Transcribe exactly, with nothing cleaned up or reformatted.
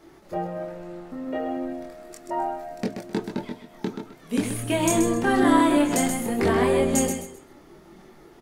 Vi skal hen på legefest, en legefest.